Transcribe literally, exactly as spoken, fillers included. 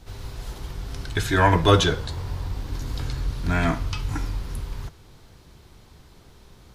if you're on a budget. Now,